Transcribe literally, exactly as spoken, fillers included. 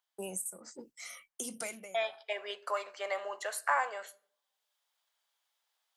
eso y perder. Es que Bitcoin tiene muchos años.